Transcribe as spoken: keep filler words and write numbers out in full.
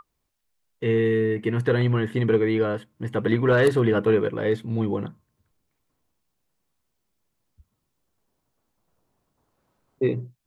eh, que no esté ahora mismo en el cine, pero que digas, esta película es obligatorio verla, es muy buena. Sí.